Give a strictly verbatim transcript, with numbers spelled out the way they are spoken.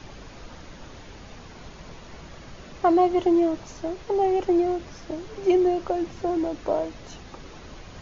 Она вернется, она вернется. Единое кольцо на пальчик.